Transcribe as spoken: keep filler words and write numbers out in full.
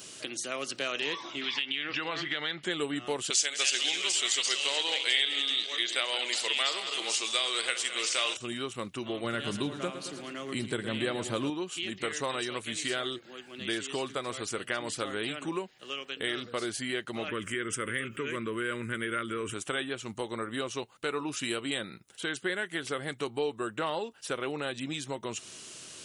That was about it. He was in uniform. Yo básicamente lo vi por sesenta segundos, eso fue todo. Él estaba uniformado como soldado del ejército de Estados Unidos, mantuvo buena conducta, intercambiamos saludos, mi persona y un oficial de escolta nos acercamos al vehículo. Él parecía como cualquier sargento cuando ve a un general de dos estrellas, un poco nervioso, pero lucía bien. Se espera que el sargento Bo Bergdahl se reúna allí mismo con su